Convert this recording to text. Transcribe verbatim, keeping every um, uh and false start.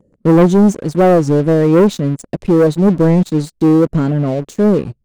Religions, as well as their variations, appear as new branches do upon an old tree.